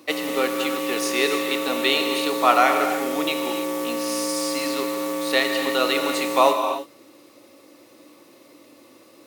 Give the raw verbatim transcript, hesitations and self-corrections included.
do artigo terceiro e também o seu parágrafo único, inciso sétimo da Lei Municipal